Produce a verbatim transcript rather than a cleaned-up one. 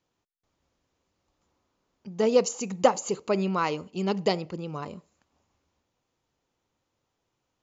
Да я всегда всех понимаю иногда не понимаю